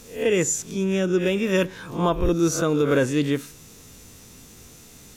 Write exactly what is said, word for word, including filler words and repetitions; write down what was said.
Fresquinha do Bem Viver, uma produção do Brasil de